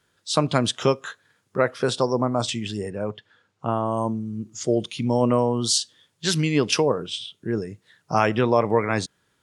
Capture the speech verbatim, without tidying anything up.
sometimes cook breakfast, although my master usually ate out, um, fold kimonos, just menial chores, really. I uh, did a lot of organizing.